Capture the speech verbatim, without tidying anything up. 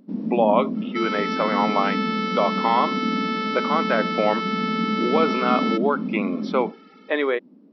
blog, Q and A selling online dot com, the contact form was not working. So anyway,